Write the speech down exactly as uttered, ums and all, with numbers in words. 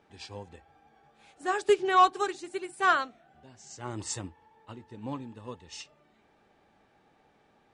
Ideš ovde. Zašto ih ne otvoriš, jesi li sam? Da, sam sam, ali te molim da odeš.